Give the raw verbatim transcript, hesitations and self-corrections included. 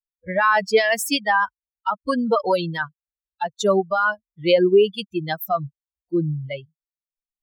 ꯔꯥꯖ꯭ꯌ ꯑꯁꯤꯗ ꯑꯄꯨꯟꯕ ꯑꯣꯏꯅ ꯑꯆꯧꯕ ꯔꯦꯜꯋꯦꯒꯤ ꯇꯤꯟꯅꯐꯝ ꯀꯨꯟ ꯂꯩ꯫